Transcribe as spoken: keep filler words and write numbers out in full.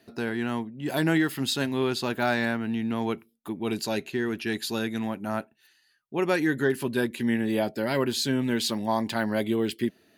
there. You know, I know you're from Saint Louis like I am, and you know what what it's like here with Jake's Leg and whatnot. What about your Grateful Dead community out there? I would assume there's some longtime regulars, people